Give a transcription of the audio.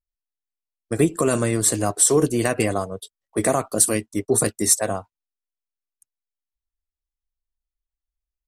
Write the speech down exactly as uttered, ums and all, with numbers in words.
Me kõik oleme ju selle absurdi läbi elanud, kui kärakas võeti puhvetist ära.